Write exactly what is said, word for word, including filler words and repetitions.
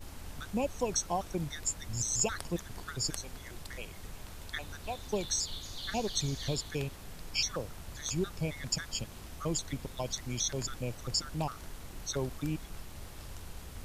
But Netflix often gets exactly the criticism you paid. And Netflix attitude has been, sure, because you're paying attention. Most people watching these shows on Netflix are not. So we